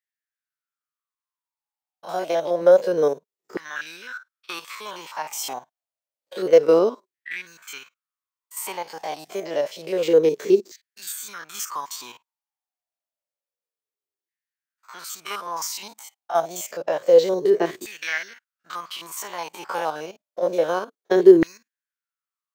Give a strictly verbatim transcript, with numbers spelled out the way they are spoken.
Regardons maintenant comment lire et écrire les fractions. Tout d'abord, l'unité. C'est la totalité de la figure géométrique, ici un disque entier. Considérons ensuite un disque partagé en deux parties égales, dont une seule a été colorée, on dira un demi.